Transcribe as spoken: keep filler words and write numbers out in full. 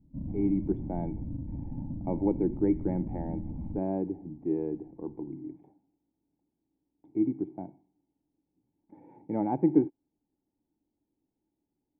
eighty percent of what their great-grandparents said, did, or believed. eighty percent. You know, and I think there's